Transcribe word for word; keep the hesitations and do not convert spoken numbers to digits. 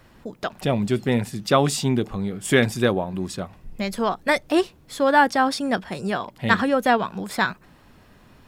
互动，这样我们就变成是交心的朋友，虽然是在网络上。没错，那哎，说到交心的朋友，然后又在网络上，